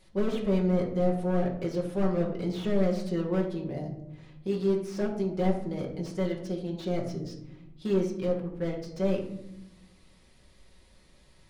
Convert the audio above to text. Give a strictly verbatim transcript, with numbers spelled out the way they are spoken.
Wage payment, therefore, is a form of insurance to the working man. He gets something definite instead of taking chances he is ill prepared to take.